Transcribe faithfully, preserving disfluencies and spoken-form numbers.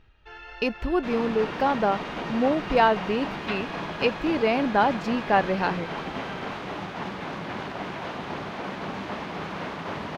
ਇੱਥੋਂ ਦਿਓ ਲੋਕਾਂ ਦਾ ਮੋਹ-ਪਿਆਰ ਦੇਖ ਕੇ ਇੱਥੇ ਰਹਿਣ ਦਾ ਜੀਅ ਕਰ ਰਿਹਾ ਹੈ।